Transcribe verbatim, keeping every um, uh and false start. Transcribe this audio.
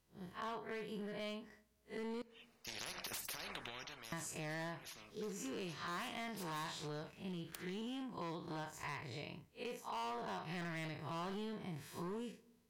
Outward Bank, the new era gives you a high-end flat look in a premium gold luxe packaging. It's all about panoramic volume and fully